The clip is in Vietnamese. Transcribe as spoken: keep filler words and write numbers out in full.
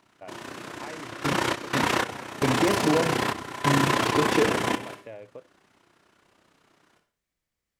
tình tiết luôn, câu chuyện mặt trời có